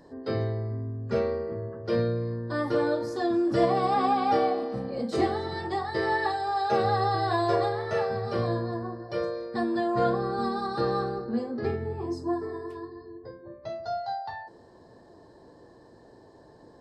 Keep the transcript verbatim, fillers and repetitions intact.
I hope someday you join us and the world will be as one.